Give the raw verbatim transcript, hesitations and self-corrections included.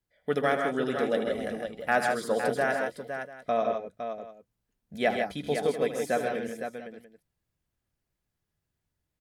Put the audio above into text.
where the rounds were really delayed. And as a result of that, uh, uh, yeah, people spoke like seven minutes.